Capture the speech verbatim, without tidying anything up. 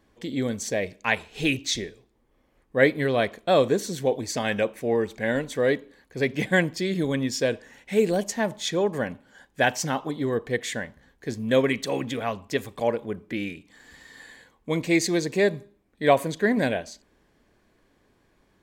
at you and say, I hate you, right? And you're like, oh, this is what we signed up for as parents, right? Because I guarantee you when you said, hey, let's have children, that's not what you were picturing because nobody told you how difficult it would be. When Casey was a kid, he'd often scream at us.